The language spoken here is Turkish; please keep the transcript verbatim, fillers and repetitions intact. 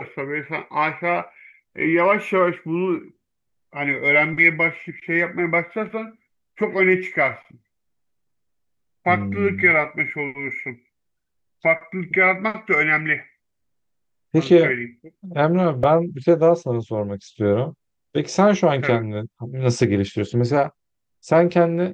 Mesela aşağı e, yavaş yavaş bunu hani öğrenmeye başlayıp şey yapmaya başlarsan çok öne çıkarsın. Farklılık Hmm. yaratmış olursun. Farklılık yaratmak da önemli. Onu Peki söyleyeyim. Emre, ben bir şey daha sana sormak istiyorum. Peki sen şu an Tabii. kendini nasıl geliştiriyorsun? Mesela sen kendini